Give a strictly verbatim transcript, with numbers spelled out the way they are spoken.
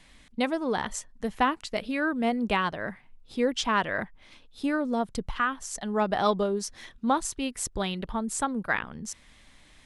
Nevertheless, the fact that here men gather, here chatter, here love to pass and rub elbows, must be explained upon some grounds.